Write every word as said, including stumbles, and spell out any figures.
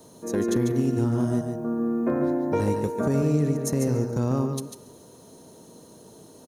It's our journey on, like a fairy tale go.